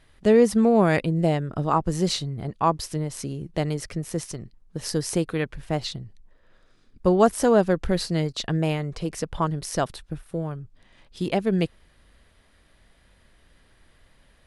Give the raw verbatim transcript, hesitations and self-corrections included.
There is more in them of opposition and obstinacy than is consistent with so sacred a profession. But whatsoever personage a man takes upon himself to perform, he ever makes